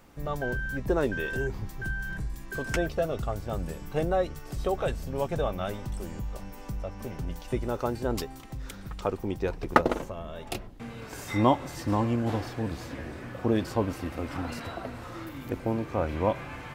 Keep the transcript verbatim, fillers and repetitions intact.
そんなもう言ってないんで突然来たような感じなんで、店内紹介するわけではないというか、ざっくり日記的な感じなんで軽く見てやってください。砂砂肝だそうですね。これサービスいただきました。で今回は